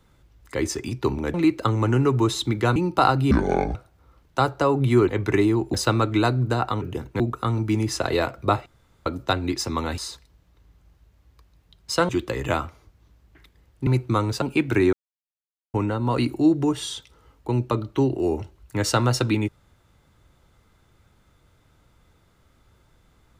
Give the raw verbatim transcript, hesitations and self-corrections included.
Kaysa itom nga lit ang manunubos migaming paagi. Tatawag yun Hebreo sa maglagda ang ug ang binisaya bah pagtandi sa mga his. Sang jutayra. Nimitmang sang Hebreo na maiubos kung pagtuo nga sama sa binisaya.